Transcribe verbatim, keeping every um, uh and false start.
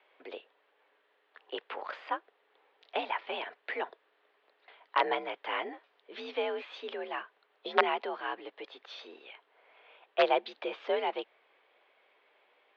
blé. Et pour ça, elle avait un plan. À Manhattan vivait aussi Lola, une adorable petite fille. Elle habitait seule avec